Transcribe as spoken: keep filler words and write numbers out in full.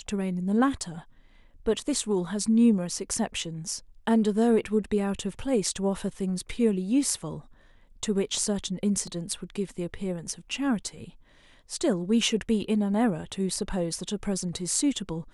terrain in the latter, but this rule has numerous exceptions, and though it would be out of place to offer things purely useful, to which certain incidents would give the appearance of charity, still we should be in an error to suppose that a present is suitable